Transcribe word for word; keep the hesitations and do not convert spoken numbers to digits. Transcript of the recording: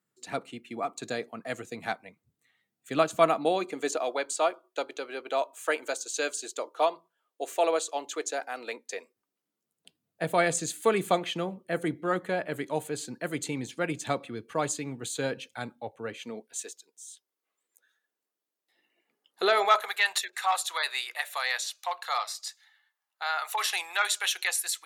to help keep you up to date on everything happening. If you'd like to find out more, you can visit our website, w w w dot freight investor services dot com, or follow us on Twitter and LinkedIn. F I S is fully functional. Every broker, every office, and every team is ready to help you with pricing, research, and operational assistance. Hello and welcome again to Castaway, the F I S podcast. Uh, unfortunately, no special guest this